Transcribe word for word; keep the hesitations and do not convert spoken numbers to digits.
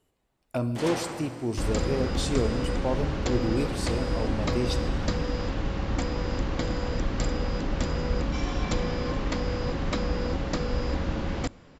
Ambdós tipus de reaccions poden produir-se al mateix nivell.